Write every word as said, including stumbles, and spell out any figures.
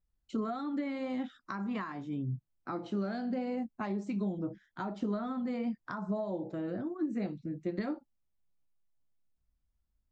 Outlander, A Viagem. Outlander, tá aí o segundo. Outlander, A Volta. É um exemplo, entendeu?